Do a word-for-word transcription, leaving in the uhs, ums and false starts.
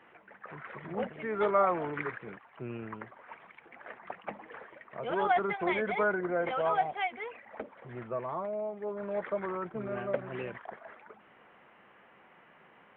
ஊற்றி இதெல்லாம் விழுந்துச்சு. ம் அது ஒருத்தர் சொல்லிட்டு போயிருக்கிறாரு. இதெல்லாம் நூற்றம்பது வருஷம் மேலே